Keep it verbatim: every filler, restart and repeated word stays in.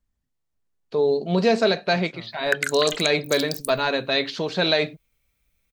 तो मुझे ऐसा लगता है कि अच्छा। शायद वर्क लाइफ बैलेंस बना रहता है, एक सोशल लाइफ